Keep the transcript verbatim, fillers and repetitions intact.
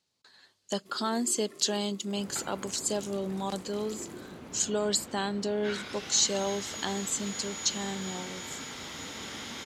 The concept range makes up of several models, floor standers, bookshelf, and center channels.